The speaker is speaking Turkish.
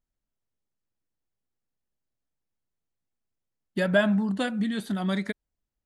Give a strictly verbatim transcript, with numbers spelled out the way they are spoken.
Ya ben burada biliyorsun Amerika